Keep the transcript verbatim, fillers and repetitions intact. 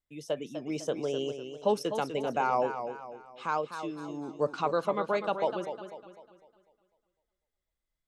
you said that you recently posted something about how to recover from a breakup. What was